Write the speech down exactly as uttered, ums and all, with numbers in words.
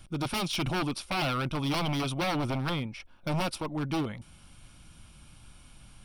The defense should hold its fire until the enemy is well within range, and that's what we're doing.